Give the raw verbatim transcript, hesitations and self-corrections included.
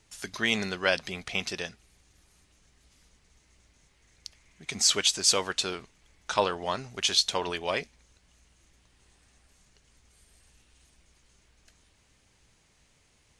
with the green and the red being painted in. We can switch this over to color one, which is totally white.